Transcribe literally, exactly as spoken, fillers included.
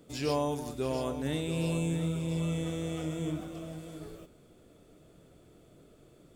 جاودانه ایم